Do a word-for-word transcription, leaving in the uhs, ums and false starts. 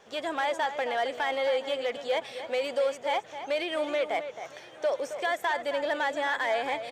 ये जो हमारे साथ पढ़ने वाली फाइनल ईयर की एक लड़की है, मेरी दोस्त है, मेरी रूममेट है, तो उसका साथ देने के लिए हम आज यहाँ आए हैं।